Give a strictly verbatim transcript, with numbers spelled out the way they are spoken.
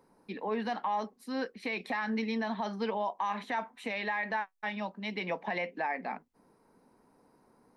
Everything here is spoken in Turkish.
değil. O yüzden altı şey kendiliğinden hazır o ahşap şeylerden yok. Ne deniyor? Paletlerden.